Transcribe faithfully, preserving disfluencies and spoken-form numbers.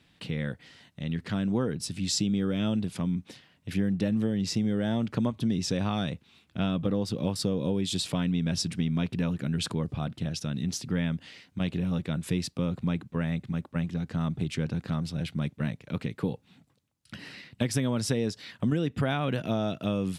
care and your kind words. If you see me around, if I'm, if you're in Denver and you see me around, come up to me, say hi. Uh, but also, also always just find me, message me, Mikeadelic underscore podcast on Instagram, Mikeadelic on Facebook, Mike Brank, Mike Brank dot com, Patreon.com slash Mike Brank. Okay, cool. Next thing I want to say is I'm really proud uh, of